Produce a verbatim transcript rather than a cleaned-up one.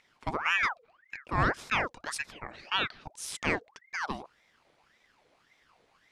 I felt as if your head had stopped beating.